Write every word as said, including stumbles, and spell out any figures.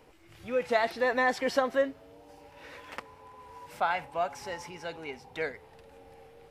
You attached to that mask or something? Five bucks says he's ugly as dirt.